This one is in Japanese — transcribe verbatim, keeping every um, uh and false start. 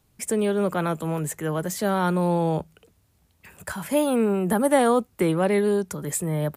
人によるのかなと思うんですけど、私はあのカフェインダメだよって言われるとですね、やっ